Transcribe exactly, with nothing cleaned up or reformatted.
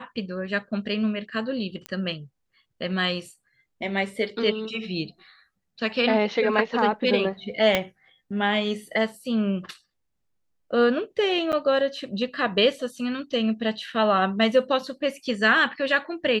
rápido, eu já comprei no Mercado Livre também. É mais, é mais certeiro Hum, de vir. Só que aí não é, tem chega tanta mais coisa rápido, né? diferente. É, mas assim, eu não tenho agora tipo, de cabeça, assim, eu não tenho para te falar, mas eu posso pesquisar, porque eu já comprei